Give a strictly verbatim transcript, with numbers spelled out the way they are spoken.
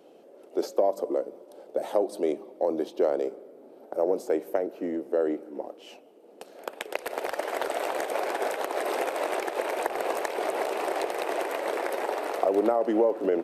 the startup loan that helped me on this journey. And I want to say thank you very much. I will now be welcoming